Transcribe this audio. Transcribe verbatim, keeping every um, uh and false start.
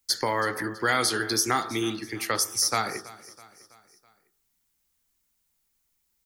bar of your browser does not mean you can trust the site.